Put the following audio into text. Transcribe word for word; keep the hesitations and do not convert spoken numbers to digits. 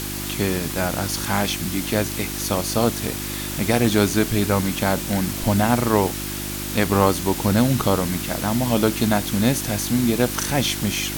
که در از خشم یکی از احساساته، اگر اجازه پیدا میکرد اون هنر رو ابراز بکنه اون کار رو میکرد، اما حالا که نتونست تصمیم گرفت خشمش